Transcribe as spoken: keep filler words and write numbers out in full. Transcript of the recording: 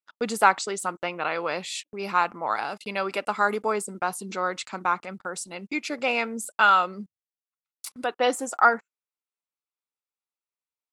which is actually something that I wish we had more of. You know, we get the Hardy Boys and Bess and George come back in person in future games. Um, but this is our